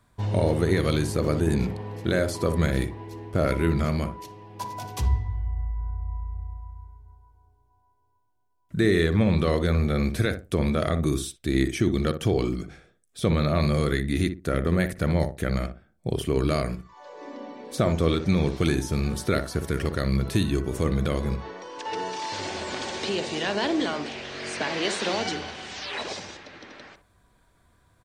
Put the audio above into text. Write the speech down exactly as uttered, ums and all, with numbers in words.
Av Eva-Lisa Wallin. Läst av mig, Per Runhammar. Det är måndagen den trettonde augusti tjugohundratolv som en anhörig hittar de äkta makarna och slår larm. Samtalet når polisen strax efter klockan tio på förmiddagen. P fyra Värmland, Sveriges Radio.